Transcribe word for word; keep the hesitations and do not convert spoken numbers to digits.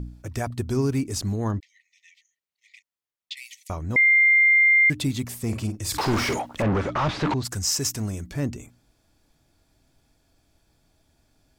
Adaptability is more important than ever. No, strategic thinking is crucial, and with obstacles consistently impending,